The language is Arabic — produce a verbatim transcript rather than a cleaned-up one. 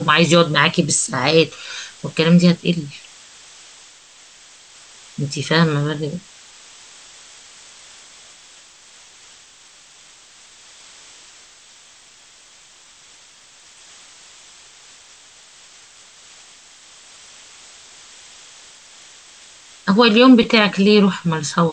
عايز يقعد معاكي بالساعات والكلام دي هتقل. انتي فاهمة بقى؟ هو اليوم بتاعك ليه؟ روح مال سوا.